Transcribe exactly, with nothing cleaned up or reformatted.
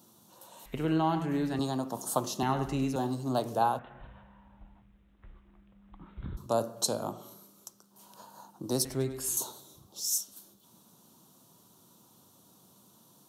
It will not reduce any kind of functionalities or anything like that. But uh, this tricks